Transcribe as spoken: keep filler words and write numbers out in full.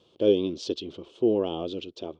going and sitting for four hours at a